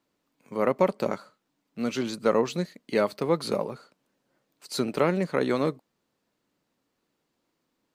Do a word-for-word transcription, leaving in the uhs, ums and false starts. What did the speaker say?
в аэропортах, на железнодорожных и автовокзалах, в центральных районах